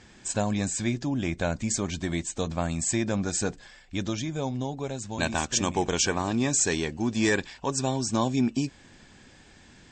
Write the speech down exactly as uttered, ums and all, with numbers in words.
Predstavljen svetu leta tisoč devetsto dvainsedemdeset je doživel mnogo razvojnih sprememb. Na takšno povpraševanje se je Goodyear odzval z novim